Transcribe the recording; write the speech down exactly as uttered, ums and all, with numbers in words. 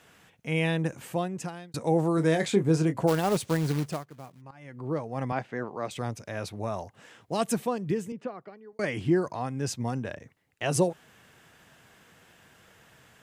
and fun times over. They actually visited Coronado Springs, and we talk about Maya Grill, one of my favorite restaurants as well. Lots of fun Disney talk on your way here on this Monday. As always,